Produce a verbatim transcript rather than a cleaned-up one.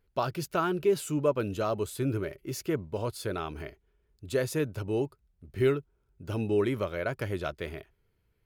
پاکستان کے صوبہ پنجاب و سندھ میں اس کے بہت سے نام ہیں، جیسے دھبوک، بھڑ، دھمبوڑی وغیرہ کہے جاتے ہیں۔